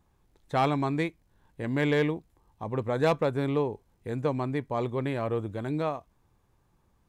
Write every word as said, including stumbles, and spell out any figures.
చాలామంది ఎమ్మెల్యేలు అప్పుడు ప్రజాప్రతినిధులు ఎంతోమంది పాల్గొని ఆ రోజు ఘనంగా